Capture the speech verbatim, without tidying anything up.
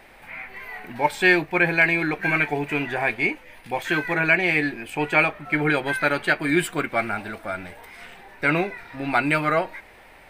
वर्षे ऊपर है लोक मैंने कहूँ जहाँकि वर्षे ऊपर है शौचालय किभली अवस्था अच्छी आपको यूज कर पारना लोक मैंने तेणु मु मान्यवर